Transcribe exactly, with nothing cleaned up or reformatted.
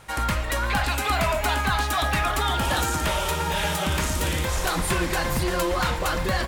Танцуй, Годзилла, под это